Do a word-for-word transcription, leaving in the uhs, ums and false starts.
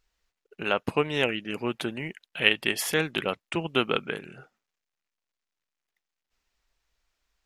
La première idée retenue a été celle de la tour de Babel.